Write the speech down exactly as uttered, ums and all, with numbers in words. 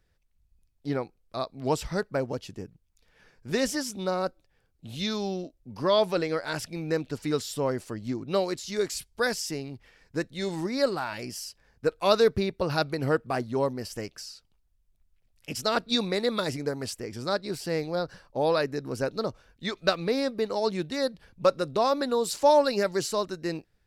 you know, uh, was hurt by what you did. This is not you groveling or asking them to feel sorry for you. No, it's you expressing that you realize that other people have been hurt by your mistakes. It's not you minimizing their mistakes. It's not you saying, well, all I did was that. No, no. You, that may have been all you did, but the dominoes falling have resulted in